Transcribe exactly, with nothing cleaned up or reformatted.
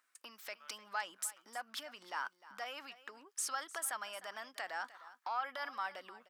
Infecting wipes ಲಭ್ಯವಿಲ್ಲ. ದಯವಿಟ್ಟು ಸ್ವಲ್ಪ ಸಮಯದ ನಂತರ ಆರ್ಡರ್ ಮಾಡಲು